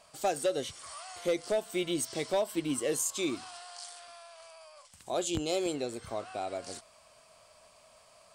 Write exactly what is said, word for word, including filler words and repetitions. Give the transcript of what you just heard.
فاز داداش پکا فریز پکا فریز اسکیل حاجی نمیندازه کارت به ابرفز